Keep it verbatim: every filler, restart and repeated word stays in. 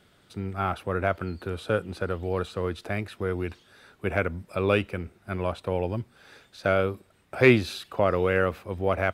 and asked what had happened to a certain set of water storage tanks where we'd we'd had a, a leak and, and lost all of them. So he's quite aware of, of what happened.